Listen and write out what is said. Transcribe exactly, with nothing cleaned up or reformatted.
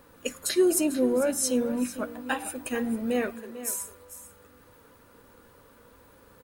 Exclusive award ceremony for African Americans.